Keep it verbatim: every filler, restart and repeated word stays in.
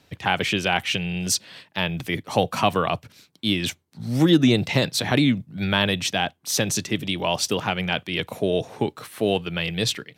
McTavish's actions and the whole cover-up is really intense. So how do you manage that sensitivity while still having that be a core hook for the main mystery?